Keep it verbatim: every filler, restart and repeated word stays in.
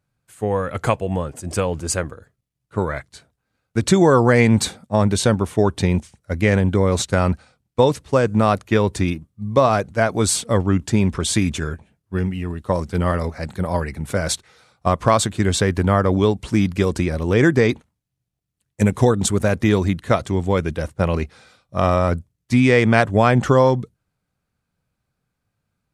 for a couple months until December. Correct. The two were arraigned on December fourteenth, again in Doylestown. Both pled not guilty, but that was a routine procedure. You recall that DiNardo had already confessed. Uh, prosecutors say DiNardo will plead guilty at a later date in accordance with that deal he'd cut to avoid the death penalty. Uh, D A Matt Weintraub